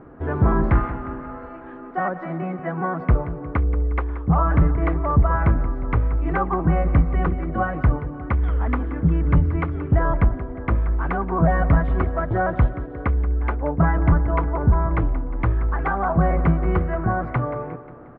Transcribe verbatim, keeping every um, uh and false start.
The most, touching is the most. All the day for Paris, you know go wear the same thing twice. Oh. And if you give me sweet with love, I no go ever shit for church. I go buy motor for mommy, and now I wear the